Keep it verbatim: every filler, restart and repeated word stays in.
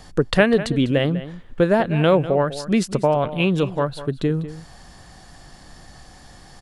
pretended to be lame, but that no horse, least of all an angel horse, would do.